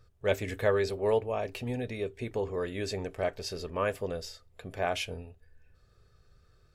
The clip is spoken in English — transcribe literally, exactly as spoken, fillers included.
Refuge Recovery is a worldwide community of people who are using the practices of mindfulness, compassion,